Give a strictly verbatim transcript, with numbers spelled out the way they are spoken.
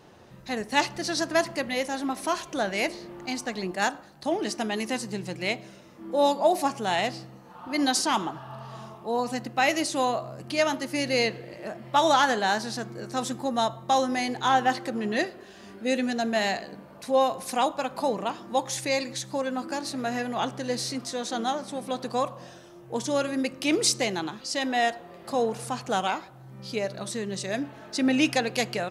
Heru, þetta er sérstætt verkefni þar sem að fatlaðir einstaklingar, tónlistamenn í þessu tilfelli og ófatlaðir vinna saman. Og þetta er bæði svo gefandi fyrir báða aðila, þá sem koma báðum megin að verkefninu. Við erum hérna með tvo frábæra kóra, Vox Felix kórinn okkar sem hefur nú aldeilis sýnt sig og sannað, svo flottu kór. Og svo erum við með Gimsteinana sem er kór fatlara hér á Suðurnesjum sem er líka alveg geggjaður.